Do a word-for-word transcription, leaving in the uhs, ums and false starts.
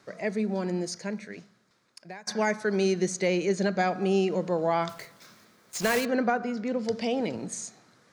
for everyone in this country. That's why, for me, this day isn't about me or Barack. It's not even about these beautiful paintings.